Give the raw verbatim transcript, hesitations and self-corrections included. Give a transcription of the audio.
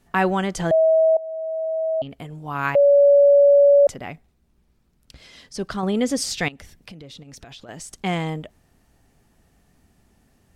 I want to tell you and why today. So Colleen is a strength conditioning specialist, and